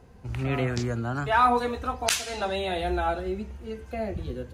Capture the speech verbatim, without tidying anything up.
ਨੇੜੇ ਹੋਈ ਜਾਂਦਾ ਨਾ। ਕਿਆ ਹੋ ਗਿਆ ਮਿੱਤਰੋ, ਕੁੱਕ ਦੇ ਨਵੇਂ ਆਏ ਆ ਨਾਲ, ਇਹ ਵੀ ਇਹ ਘੈਂਟ ਹੀ ਆ।